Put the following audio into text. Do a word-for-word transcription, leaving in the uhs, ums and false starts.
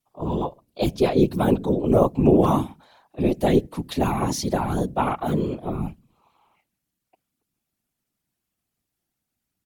og at jeg ikke var en god nok mor, øh, der ikke kunne klare sit eget barn. Og